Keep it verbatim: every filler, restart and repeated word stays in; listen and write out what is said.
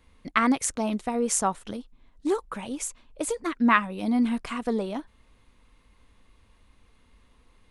And Anne exclaimed very softly, "Look, Grace, isn't that Marion in her cavalier?"